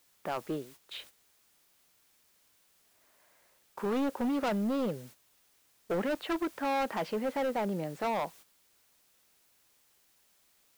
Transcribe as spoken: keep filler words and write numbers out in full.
the beach. 구일공이 번님, 올해 초부터 다시 회사를 다니면서